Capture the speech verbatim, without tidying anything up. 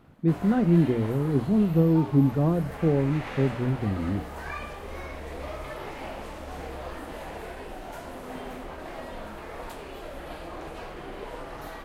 Miss Nightingale is one of those whom God forms for great ends.